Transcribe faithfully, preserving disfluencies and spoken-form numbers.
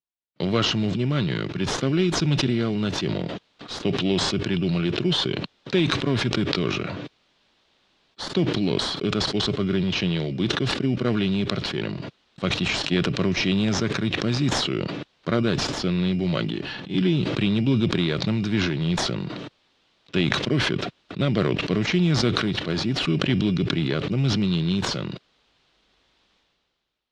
Вашему вниманию представляется материал на тему «Стоп-лоссы придумали трусы, тейк-профиты тоже». Стоп-лосс – это способ ограничения убытков при управлении портфелем. Фактически это поручение закрыть позицию, продать ценные бумаги или при неблагоприятном движении цен. Take-profit – наоборот, поручение закрыть позицию при благоприятном изменении цен.